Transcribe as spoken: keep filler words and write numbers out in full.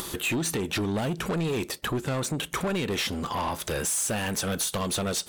Tuesday, July twenty-eighth, two thousand twenty edition of the SANS Internet Storm Center's